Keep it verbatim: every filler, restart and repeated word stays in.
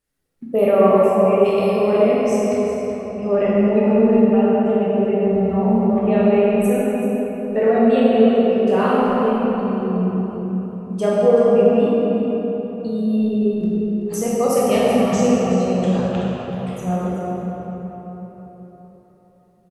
Pero fue errores, errores muy complicados que me tuve que no, no rehaber hecho, pero entiendo que ya ando bien y ya puedo vivir y hacer cosas que antes no hacía, como ir a buscar, ¿sabes?